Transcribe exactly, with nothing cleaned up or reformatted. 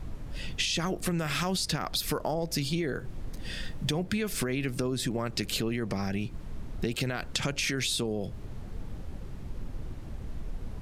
Shout from the housetops for all to hear. Don't be afraid of those who want to kill your body. They cannot touch your soul.